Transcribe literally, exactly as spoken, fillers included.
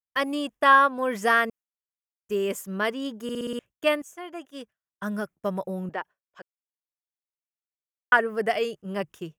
Anita ꯃꯨꯔꯖꯥꯅꯤ stage ꯃꯔꯤꯒꯤ ꯀꯦꯟꯁꯔꯗꯒꯤ ꯑꯉꯛꯄ ꯃꯑꯣꯡꯗ ꯐꯒꯠꯂꯛꯄ ꯇꯥꯔꯨꯕꯗ ꯑꯩ ꯉꯛꯈꯤ꯫